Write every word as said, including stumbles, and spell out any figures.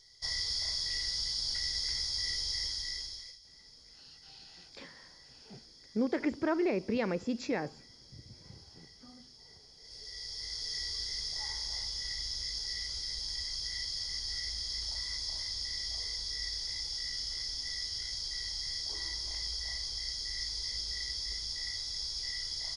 Ну так исправляй прямо сейчас.